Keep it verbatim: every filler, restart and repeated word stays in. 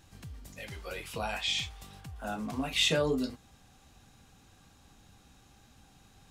everybody, Flash. Um, I'm like Sheldon.